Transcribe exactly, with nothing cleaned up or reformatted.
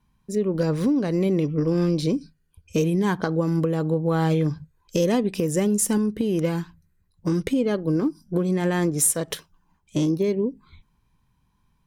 Nzirugavu nga nnene bulungi, erina akagwa mu bulago bwayo. Erabika ezanyisa mupiira. Omupiira guno gulina langi ssatu: enjeru,